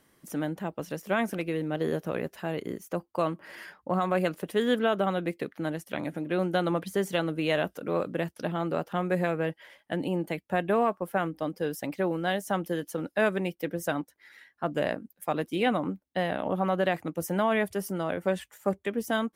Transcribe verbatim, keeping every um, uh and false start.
som en tapasrestaurang som ligger vid Mariatorget här i Stockholm. Och han var helt förtvivlad och han har byggt upp den här restaurangen från grunden. De har precis renoverat och då berättade han då att han behöver en intäkt per dag på femton tusen kronor samtidigt som över nittio procent hade fallit igenom. Eh, och han hade räknat på scenario efter scenario. Först fyrtio procent